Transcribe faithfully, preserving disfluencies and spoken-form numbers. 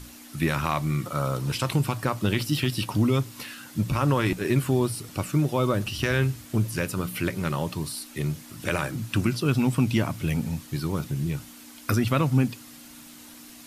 Wir haben äh, eine Stadtrundfahrt gehabt, eine richtig, richtig coole. Ein paar neue Infos, Parfümräuber in Kichellen und seltsame Flecken an Autos in Wellheim. Du willst doch jetzt nur von dir ablenken. Wieso? Was mit mir? Also ich war doch mit